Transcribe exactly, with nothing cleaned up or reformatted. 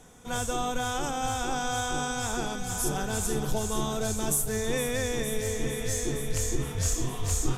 ندارم سر از این خمار مسته